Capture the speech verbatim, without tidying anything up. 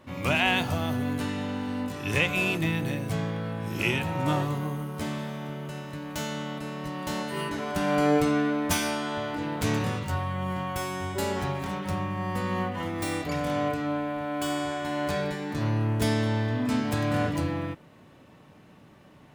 My heart ain't in it anymore.